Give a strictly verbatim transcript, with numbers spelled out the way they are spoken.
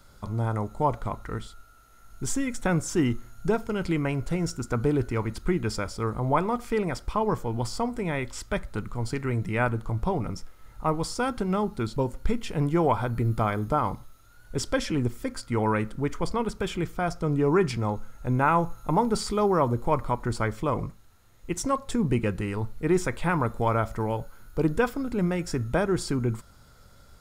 nano quadcopters. The C X ten C definitely maintains the stability of its predecessor, and while not feeling as powerful was something I expected considering the added components, I was sad to notice both pitch and yaw had been dialed down. Especially the fixed yaw rate, which was not especially fast on the original, and now among the slower of the quadcopters I've flown. It's not too big a deal, it is a camera quad after all, but it definitely makes it better suited